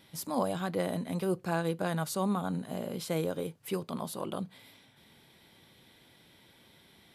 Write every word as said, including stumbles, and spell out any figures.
små. Jag hade en, en grupp här i början av sommaren, eh, tjejer i fjorton-årsåldern.